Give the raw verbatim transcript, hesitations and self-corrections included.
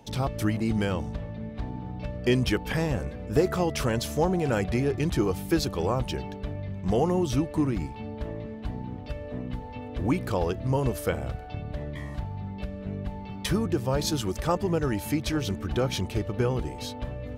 Top three D mill. In Japan, they call transforming an idea into a physical object monozukuri. We call it monofab. Two devices with complementary features and production capabilities.